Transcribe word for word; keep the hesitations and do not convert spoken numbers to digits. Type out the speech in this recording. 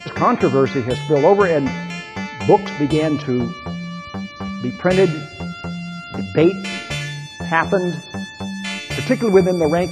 Controversy has spilled over, and books began to be printed. Debate happened, particularly within the ranks